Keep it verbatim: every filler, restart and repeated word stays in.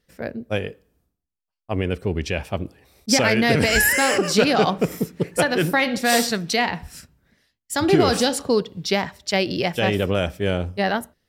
different. Like, I mean, they've called me Jeff, haven't they? Yeah, so, I know, but it's spelled Geoff. It's like the French version of Jeff. Some people Geoff. Are just called Jeff, J E F F. J E F F, yeah. Yeah, that's